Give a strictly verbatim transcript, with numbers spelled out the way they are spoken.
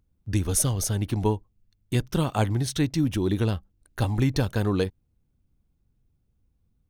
ദിവസം അവസാനിക്കുമ്പോ എത്ര administrative ജോലികളാ complete ആക്കാനുള്ളെ.